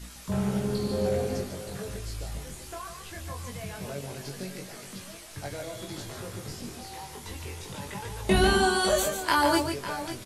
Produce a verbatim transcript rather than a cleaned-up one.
Stop triple today on what I wanted to think about. I got offered these perfect seats. I got a ticket. I got a